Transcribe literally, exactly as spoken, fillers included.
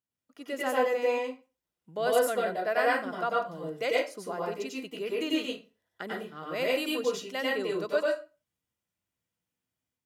कितें जालें तें? बस कंडक्टरान म्हाका भलतेच सुवातेची तिकेट दिली आनी हांवें ती बशींतल्यान देंवतकच